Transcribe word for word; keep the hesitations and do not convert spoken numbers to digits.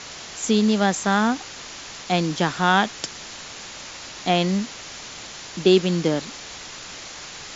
Srinivasa and Jahat and Devinder.